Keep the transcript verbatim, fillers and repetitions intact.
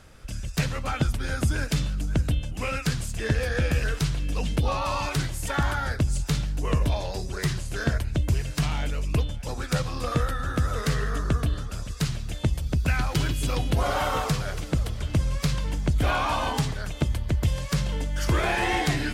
Everybody's busy, running scared. The warning signs were always there. We might have looked, but we never learned. Now it's a world gone crazy.